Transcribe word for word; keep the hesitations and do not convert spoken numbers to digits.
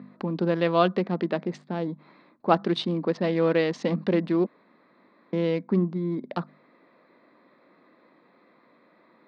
Punto delle volte capita che stai quattro, cinque, sei ore sempre giù e quindi a